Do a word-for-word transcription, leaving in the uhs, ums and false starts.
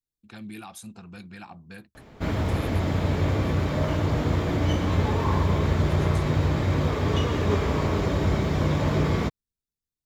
كان بيلعب سنتر باك، بيلعب باك. فاهم؟